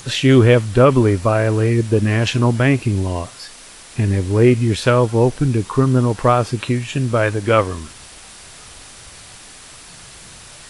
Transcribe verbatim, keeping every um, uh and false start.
you have doubly violated the national banking laws and have laid yourself open to criminal prosecution by the government.